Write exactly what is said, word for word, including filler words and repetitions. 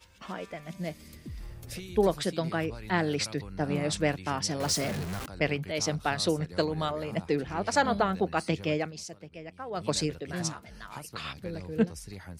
haiten, että ne tulokset on kai ällistyttäviä, jos vertaa sellaiseen perinteisempään suunnittelumalliin, että ylhäältä sanotaan, kuka tekee ja missä tekee ja kauanko siirtymään saa mennä aikaa. Kyllä, kyllä.